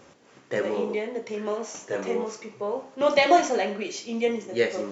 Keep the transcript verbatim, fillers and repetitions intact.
the Indian the Tamils the Tamils people no Tamil is a language Indian is the people